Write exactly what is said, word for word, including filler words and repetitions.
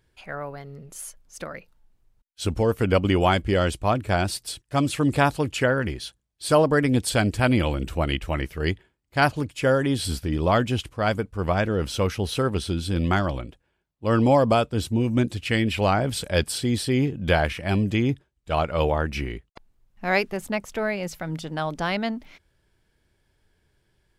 heroine's story. Support for W Y P R's podcasts comes from Catholic Charities. Celebrating its centennial in twenty twenty-three, Catholic Charities is the largest private provider of social services in Maryland. Learn more about this movement to change lives at c c dash m d dot org. All right, this next story is from Janelle Diamond.